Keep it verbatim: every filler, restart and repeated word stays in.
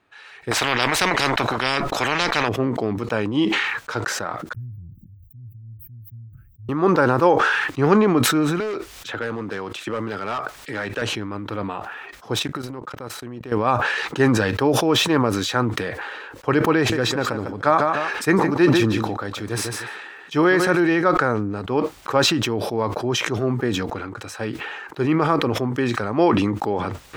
そのラムサム監督がコロナ禍の香港を舞台に格差、問題など日本にも通ずる社会問題を散りばめながら描いたヒューマンドラマ星屑の片隅では現在東宝シネマズシャンテ、ポレポレ東中のほか全国で順次公開中です。上映される映画館など詳しい情報は公式ホームページをご覧ください。ドリームハートのホームページからもリンクを貼って